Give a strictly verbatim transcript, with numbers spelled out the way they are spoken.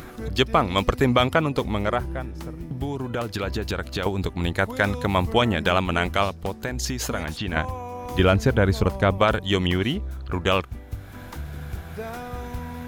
Jepang mempertimbangkan untuk mengerahkan seribu rudal jelajah jarak jauh untuk meningkatkan kemampuannya dalam menangkal potensi serangan Cina. Dilansir dari surat kabar Yomiuri, rudal